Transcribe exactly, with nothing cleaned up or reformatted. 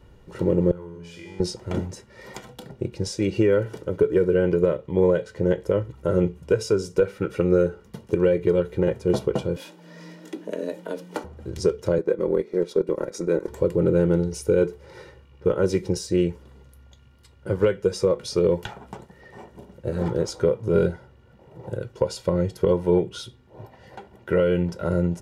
from one of my own machines, and you can see here I've got the other end of that Molex connector, and this is different from the, the regular connectors, which I've, uh, I've zip tied them away here so I don't accidentally plug one of them in instead. But as you can see, I've rigged this up so um, it's got the uh, plus five, twelve volts ground and